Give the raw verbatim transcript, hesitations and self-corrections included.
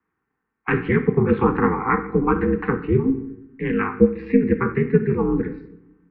Al tiempo comenzó a trabajar como administrativo en la Oficina de Patentes de Londres.